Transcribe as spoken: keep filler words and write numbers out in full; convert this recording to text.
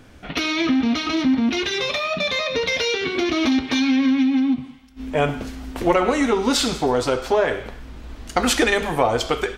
And what I want you to listen for as I play, I'm just going to improvise, but the